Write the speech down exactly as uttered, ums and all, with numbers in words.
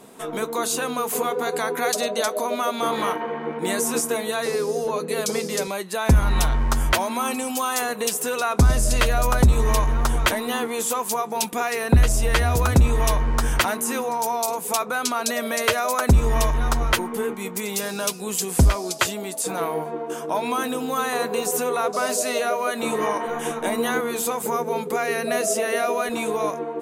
Me koshe me fua pe kakra je dia koma mama. Me system ya ye wo get media my giant. O mani moya they still a bansi ya wani ho. Enye we so for bonfire next year ya wani ho. Until wo fa be ma ne me ya wani ho. Ope bibi ye na gusu fa with Jimmy tina ho. O mani moya they still a bansi ya wani ho. Enye we so for bonfire next year ya wani ho.